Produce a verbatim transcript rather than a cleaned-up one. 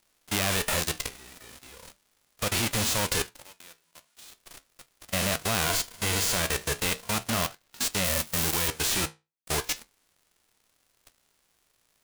The abbot hesitated a good deal, but he consulted all the other monks, and at last they decided that they ought not to stand in the way of the suit of fortune.